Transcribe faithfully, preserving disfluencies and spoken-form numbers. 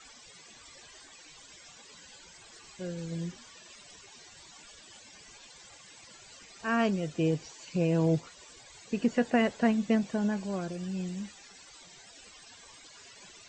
Hum. Ai, meu Deus do céu. O que que você tá, tá inventando agora, menina?